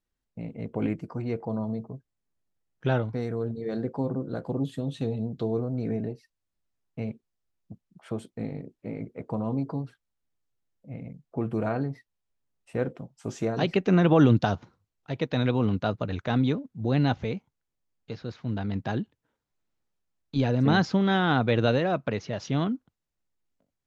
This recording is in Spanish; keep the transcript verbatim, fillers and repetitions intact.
eh, eh, políticos y económicos, Claro, pero el nivel de corru- la corrupción se ve en todos los niveles eh, so- eh, eh, económicos, eh, culturales, ¿cierto? hay Sociales. que tener voluntad, hay que tener voluntad para el cambio, buena fe, eso es fundamental, y Sí, además una verdadera apreciación